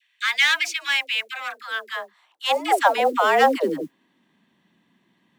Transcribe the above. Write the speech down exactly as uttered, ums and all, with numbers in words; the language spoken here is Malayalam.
അനാവശ്യമായ പേപ്പർ വർക്കുകൾക്ക് എന്റെ സമയം പാഴാക്കരുത്.